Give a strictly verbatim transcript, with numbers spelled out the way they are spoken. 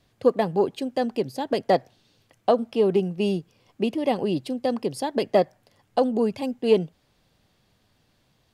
thuộc Đảng bộ Trung tâm Kiểm soát Bệnh tật, ông Kiều Đình Vì, Bí thư Đảng ủy Trung tâm Kiểm soát Bệnh tật, ông Bùi Thanh Tuyền,